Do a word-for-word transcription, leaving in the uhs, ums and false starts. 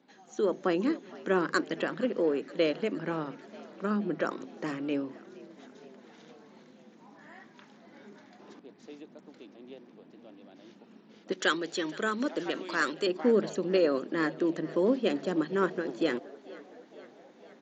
sủa bánh á bò ẩm tại trọng rất ổi để lem rò rò một trọng tà nêu từ trọng một chàng bò mất từ điểm khoảng tây khu xuống đều là tung thành phố hiện cho mặt nọ nội chàng